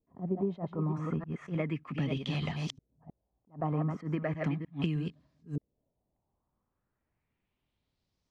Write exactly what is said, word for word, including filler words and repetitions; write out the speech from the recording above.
avait déjà commencé, et la découpe avec elle. La baleine se débattant, et eux,